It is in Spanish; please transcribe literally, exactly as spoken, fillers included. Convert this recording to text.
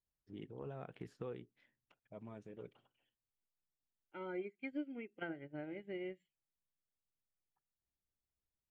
Y hola, aquí estoy. ¿Qué vamos a hacer hoy? Ay, es que eso es muy padre, ¿sabes? Es,